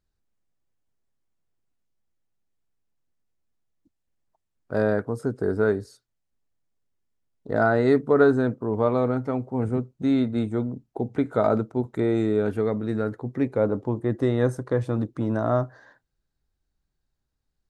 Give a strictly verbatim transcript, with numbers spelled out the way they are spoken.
É, com certeza, é isso. E aí, por exemplo, o Valorant é um conjunto de, de jogo complicado, porque a jogabilidade é complicada, porque tem essa questão de pinar.